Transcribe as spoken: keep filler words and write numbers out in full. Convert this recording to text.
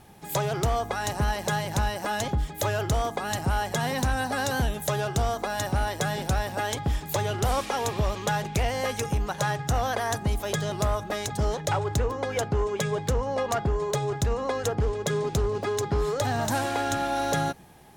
For your love, I, I, I, I, I. For your love, I, I, I, I, I. For your love, I, I, I, I, I. For your love, I will run my get you in my heart. All I need for you to love me too. I will do your do, you will do my do, do, do, do, do, do, do, do.